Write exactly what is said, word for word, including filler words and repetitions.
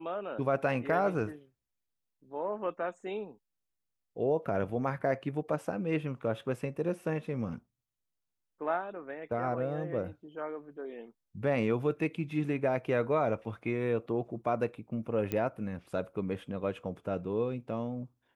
semana. Tu vai estar em E a casa? gente. Vou votar sim. Ô, cara, eu vou marcar aqui e vou passar mesmo, que eu acho que vai ser interessante, hein, mano. Claro, vem aqui amanhã e a Caramba. gente joga videogame. Bem, eu vou ter que desligar aqui agora, porque eu tô ocupado aqui com um projeto, né? Sabe que eu mexo no negócio de computador, então